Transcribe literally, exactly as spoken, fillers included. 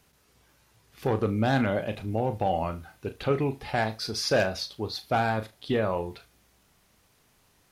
For the manor at Morborne the total tax assessed was five geld.